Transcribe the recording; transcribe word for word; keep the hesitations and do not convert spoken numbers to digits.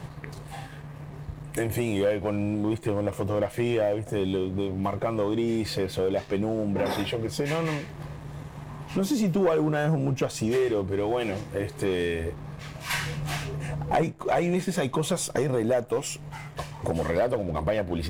En fin, con, viste, con la fotografía, viste, de, de, marcando grises o de las penumbras y yo qué sé, no, no, no sé si tuvo alguna vez mucho asidero, pero bueno, este, hay, hay veces hay cosas, hay relatos, como relato, como campaña publicitaria.